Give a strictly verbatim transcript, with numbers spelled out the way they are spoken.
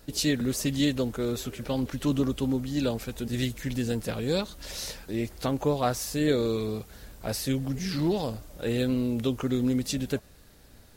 Le cellier, donc euh, s'occupant plutôt de l'automobile, en fait, des véhicules, des intérieurs, est encore assez, euh, assez au goût du jour. Et euh, donc le, le métier de tapis.